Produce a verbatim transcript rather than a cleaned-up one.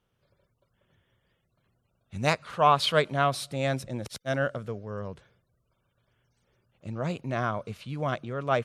And that cross right now stands in the center of the world. And right now, if you want your life